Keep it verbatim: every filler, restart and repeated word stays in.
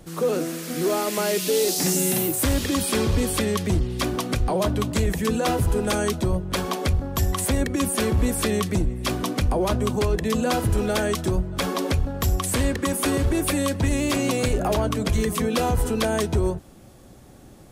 Cause you are my baby. Phoebe, Phoebe, Phoebe, I want to give you love tonight, oh. Phoebe, Phoebe, Phoebe, I want to hold you love tonight, oh. Phoebe, Phoebe, Phoebe, I want to give you love tonight, oh.